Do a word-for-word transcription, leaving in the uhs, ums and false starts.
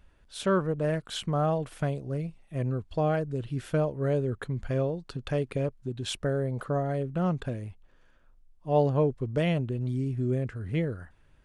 Servadac smiled faintly and replied that he felt rather compelled to take up the despairing cry of Dante, "All hope abandon, ye who enter here."